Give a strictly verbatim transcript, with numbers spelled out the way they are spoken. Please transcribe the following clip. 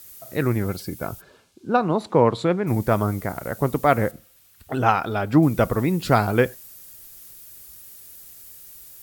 e l'università. L'anno scorso è venuta a mancare. A quanto pare la, la giunta provinciale